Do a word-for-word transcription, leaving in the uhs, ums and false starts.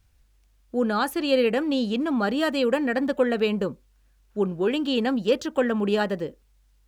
உன் ஆசிரியரிடம் நீ இன்னும் மரியாதையுடன் நடந்து கொள்ள வேண்டும். உன் ஒழுங்கீனம் ஏற்றுக்கொள்ள முடியாதது.